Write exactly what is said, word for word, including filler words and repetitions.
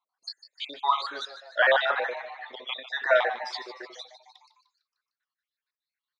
She voices I am in the guidance series.